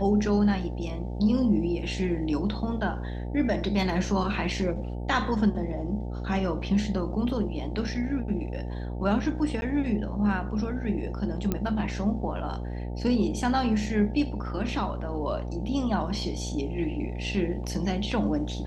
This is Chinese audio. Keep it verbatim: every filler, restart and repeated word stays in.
欧洲那一边英语也是流通的，日本这边来说还是大部分的人还有平时的工作语言都是日语。我要是不学日语的话，不说日语可能就没办法生活了，所以相当于是必不可少的，我一定要学习日语，是存在这种问题。